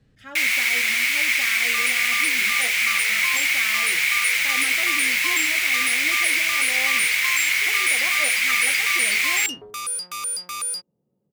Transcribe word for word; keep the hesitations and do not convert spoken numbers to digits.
เข้าใจมันเข้าใจเวลาผู้หญิงอกหักเข้าใจแต่มันต้องดีขึ้นเข้าใจไหมไม่ใช่แย่ลงถ้ามีแต่ว่าอกหักแล้วก็สวยขึ้น